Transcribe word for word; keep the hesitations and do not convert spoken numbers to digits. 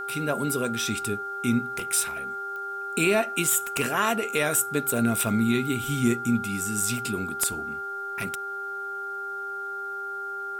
Kinder unserer Geschichte in Exheim. Er ist gerade erst mit seiner Familie hier in diese Siedlung gezogen. Ein